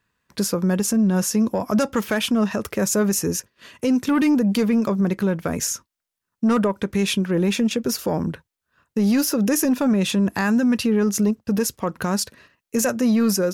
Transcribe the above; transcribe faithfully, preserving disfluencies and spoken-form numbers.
practice of medicine, nursing, or other professional healthcare services, including the giving of medical advice. No doctor-patient relationship is formed. The use of this information and the materials linked to this podcast is at the user's